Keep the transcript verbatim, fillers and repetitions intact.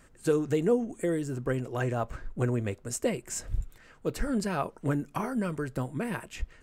So they know areas of the brain that light up when we make mistakes. Well, it turns out when our numbers don't match,